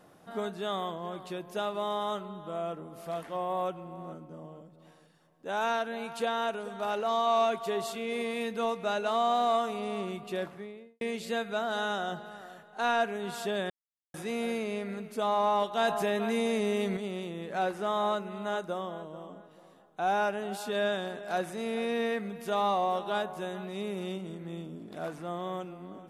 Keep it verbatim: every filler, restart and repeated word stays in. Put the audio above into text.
کجا که توان بر فغان نداشت. در کربلا کشید و بلایی که پیش به عرش عظیم طاقت نیمی از آن نداشت. عرش عظیم طاقت نیمی از آن